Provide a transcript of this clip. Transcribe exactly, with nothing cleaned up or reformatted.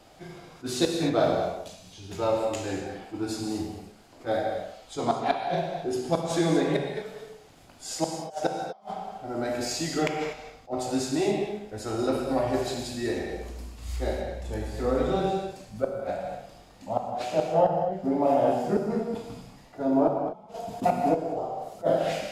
The second bow, which is above the leg with this knee. Okay, so my hand is placing on the hip, slides down, and I make a C grip onto this knee as I lift my hips into the air. Okay, take shoulders, back. Bring my hand through, come up, and lift up. Okay.